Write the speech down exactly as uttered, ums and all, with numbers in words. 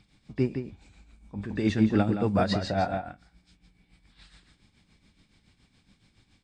Hindi. Computation ko lang ito base sa